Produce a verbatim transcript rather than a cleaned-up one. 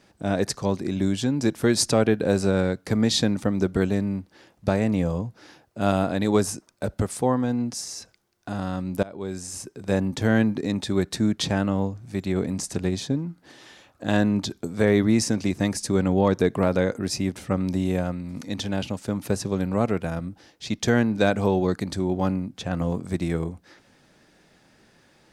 Uh, it's called Illusions. It first started as a commission from the Berlin Biennial, uh, and it was a performance um, that was then turned into a two-channel video installation. And very recently, thanks to an award that Grada received from the um, International Film Festival in Rotterdam, she turned that whole work into a one-channel video.